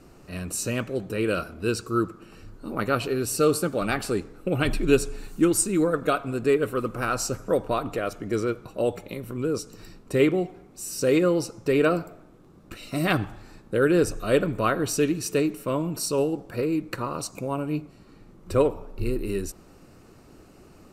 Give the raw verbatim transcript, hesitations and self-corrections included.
and sample data, this group. Oh my gosh, it is so simple. And actually, when I do this, you'll see where I've gotten the data for the past several podcasts because it all came from this table, sales data, bam, there it is. Item, buyer, city, state, phone, sold, paid, cost, quantity, total. It is